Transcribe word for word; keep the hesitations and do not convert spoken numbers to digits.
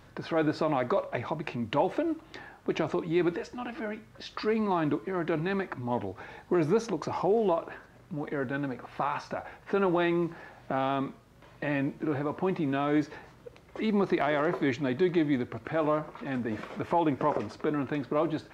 To throw this on, I got a Hobby King Dolphin, which I thought, yeah, but that's not a very streamlined or aerodynamic model. Whereas this looks a whole lot more aerodynamic, faster, thinner wing, um, and it'll have a pointy nose. Even with the A R F version, they do give you the propeller and the, the folding prop and spinner and things, but I'll just